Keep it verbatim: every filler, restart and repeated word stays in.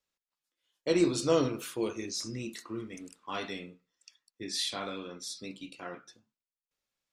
Eddie was known for his neat grooming, hiding his shallow and sminky character.